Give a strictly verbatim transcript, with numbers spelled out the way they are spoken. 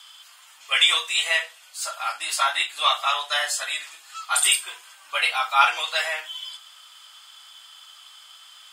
बड़ी होती है, शारीरिक जो आकार होता है शरीर अधिक बड़े आकार में होता है।